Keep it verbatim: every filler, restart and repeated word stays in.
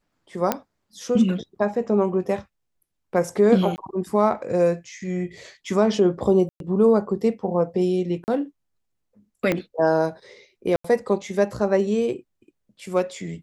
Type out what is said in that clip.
tu vois, chose que je Mhm. n'ai pas faite en Angleterre. Parce que, Mhm. encore une fois, euh, tu, tu vois, je prenais des boulots à côté pour euh, payer l'école. Oui. Euh, et en fait, quand tu vas travailler, tu vois, tu